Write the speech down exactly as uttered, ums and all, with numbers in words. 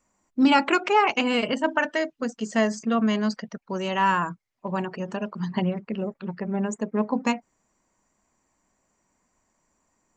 Mira, creo que eh, esa parte, pues quizás es lo menos que te pudiera, o bueno, que yo te recomendaría que lo, lo que menos te preocupe.